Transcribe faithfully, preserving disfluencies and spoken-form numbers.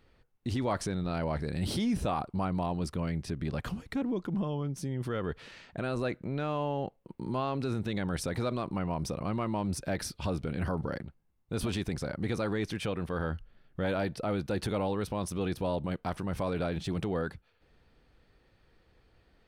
he walks in and I walked in, and he thought my mom was going to be like, oh my God, welcome home, and seen you forever. And I was like, no, mom doesn't think I'm her son, because I'm not my mom's son. I'm my mom's ex-husband in her brain. That's what she thinks I am, because I raised her children for her, right? I I was I took out all the responsibilities while my after my father died and she went to work.